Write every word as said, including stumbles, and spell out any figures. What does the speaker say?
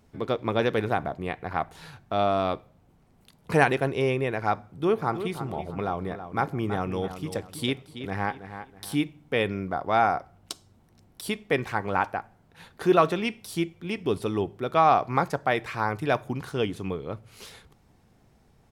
มันก็มันก็จะเป็นลักษณะแบบนี้นะครับขณะเดียวกันเองเนี่ยนะครับด้วยความที่สมองของเราเนี่ยมักมีแนวโน้มที่จะคิดนะฮะคิดเป็นแบบว่าคิดเป็นทางลัดอ่ะคือเราจะรีบคิดรีบด่วนสรุปแล้วก็มักจะไปทางที่เราคุ้นเคยอยู่เสมอ